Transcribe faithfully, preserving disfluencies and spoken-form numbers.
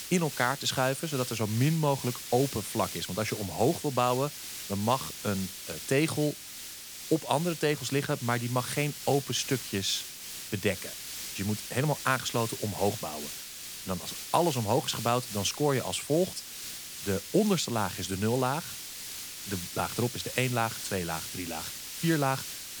in elkaar te schuiven, zodat er zo min mogelijk open vlak is. Want als je omhoog wil bouwen, dan mag een uh, tegel op andere tegels liggen, maar die mag geen open stukjes bedekken. Dus je moet helemaal aangesloten omhoog bouwen. En dan als alles omhoog is gebouwd, dan scoor je als volgt. De onderste laag is de nullaag. De laag erop is de één laag, twee laag, drie laag, vier laag.